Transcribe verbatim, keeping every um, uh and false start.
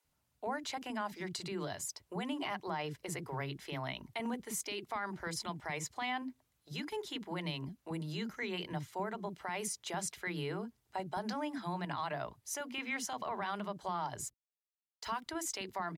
or checking off your to-do list. Winning at life is a great feeling. And with the State Farm Personal Price Plan, you can keep winning when you create an affordable price just for you by bundling home and auto. So give yourself a round of applause. Talk to a State Farm